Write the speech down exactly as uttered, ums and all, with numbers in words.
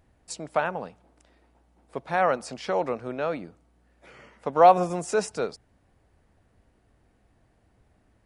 and family, for parents and children who know you, for brothers and sisters,